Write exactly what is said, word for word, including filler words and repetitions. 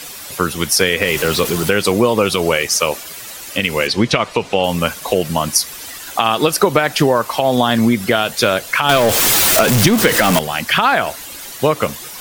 would say, hey, there's a, there's a will, there's a way. So anyways, we talk football in the cold months. Uh, let's go back to our call line. We've got uh, Kyle uh, Dupik on the line. Kyle, welcome.